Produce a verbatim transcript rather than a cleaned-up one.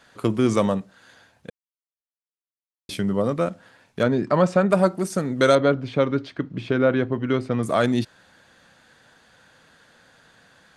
bakıldığı zaman şimdi bana da. Yani ama sen de haklısın. Beraber dışarıda çıkıp bir şeyler yapabiliyorsanız aynı iş